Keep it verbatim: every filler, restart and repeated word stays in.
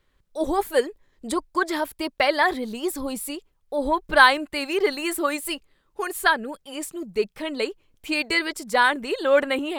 ਉਹ ਫ਼ਿਲਮ ਜੋ ਕੁੱਝ ਹਫ਼ਤੇ ਪਹਿਲਾਂ ਰਿਲੀਜ਼ ਹੋਈ ਸੀ, ਉਹ ਪ੍ਰਾਈਮ 'ਤੇ ਵੀ ਰਿਲੀਜ਼ ਹੋਈ ਸੀ! ਹੁਣ ਸਾਨੂੰ ਇਸ ਨੂੰ ਦੇਖਣ ਲਈ ਥੀਏਟਰ ਵਿੱਚ ਜਾਣ ਦੀ ਲੋੜ ਨਹੀਂ ਹੈ!